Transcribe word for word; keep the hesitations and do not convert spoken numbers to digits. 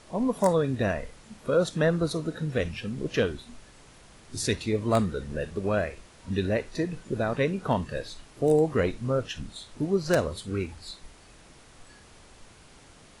On the following day, the first members of the convention were chosen. The City of London led the way, and elected, without any contest, four great merchants, who were zealous Whigs.